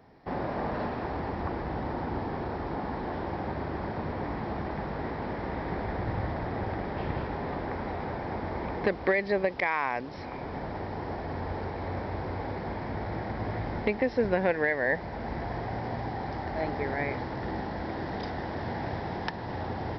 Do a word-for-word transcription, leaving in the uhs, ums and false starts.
The Bridge of the Gods. I think this is the Hood River. I think you're right.